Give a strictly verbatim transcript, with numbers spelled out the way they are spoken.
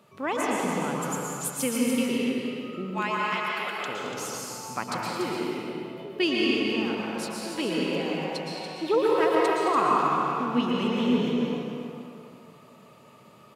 Present ones still living, while at contours, but who? Be out, be out. You'll have to farm, willy-nilly.